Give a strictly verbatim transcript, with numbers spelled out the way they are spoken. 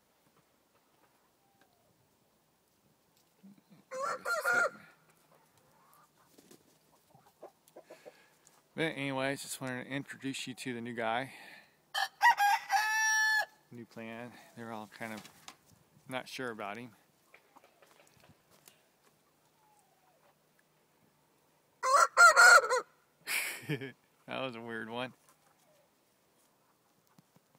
But anyways, just wanted to introduce you to the new guy. New plan. They're all kind of not sure about him. That was a weird one.